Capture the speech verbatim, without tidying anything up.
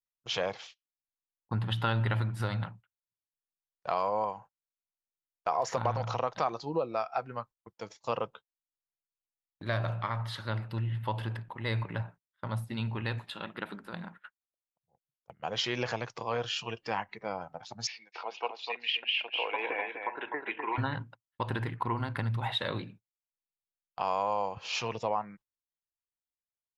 مش عارف. كنت بشتغل جرافيك ديزاينر. اه. لا اصلا بعد ما ف اتخرجت على طول ولا قبل ما كنت تتخرج؟ لا لا، قعدت شغال طول فترة الكلية كلها، خمس سنين كلية كنت شغال جرافيك ديزاينر. طب معلش، ايه اللي خلاك تغير الشغل بتاعك كده بعد خمس سنين؟ خمس برضه سنين مش مش فترة قليلة يعني، يعني. فترة الكورونا فترة الكورونا كانت وحشة قوي. اه الشغل طبعا